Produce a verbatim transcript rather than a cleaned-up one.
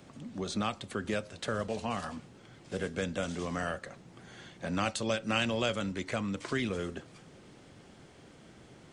was not to forget the terrible harm that had been done to America, and not to let nine eleven become the prelude